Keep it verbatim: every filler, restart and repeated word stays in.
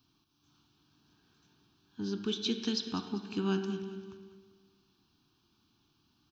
запусти тест покупки воды